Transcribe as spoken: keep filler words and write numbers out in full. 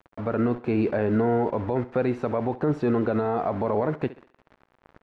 barano kei no bom feri sababu kan seno gana abora waran ke